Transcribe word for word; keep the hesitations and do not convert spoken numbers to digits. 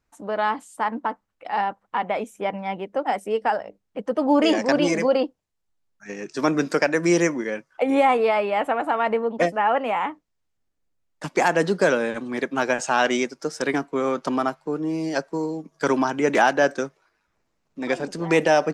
berasan pak uh, ada isiannya gitu nggak sih? Kalau itu tuh gurih, ya, kan gurih, mirip. gurih. Cuman bentukannya mirip bukan? Iya, iya, iya, sama-sama dibungkus eh. daun ya. Tapi ada juga loh yang mirip Nagasari itu tuh, sering aku teman aku nih, aku ke rumah dia dia ada tuh. Nagasari itu beda apa